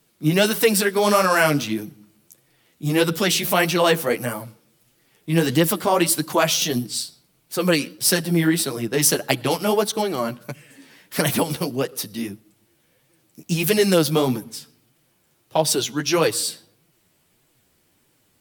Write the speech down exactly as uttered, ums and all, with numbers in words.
You know the things that are going on around you. You know the place you find your life right now. You know the difficulties, the questions. Somebody said to me recently, they said, I don't know what's going on, and I don't know what to do. Even in those moments, Paul says, rejoice.